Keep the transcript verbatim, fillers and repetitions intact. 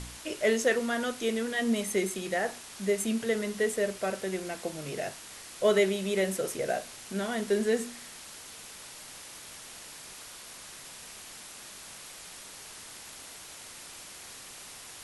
El ser humano tiene una necesidad de simplemente ser parte de una comunidad o de vivir en sociedad, ¿no? Entonces,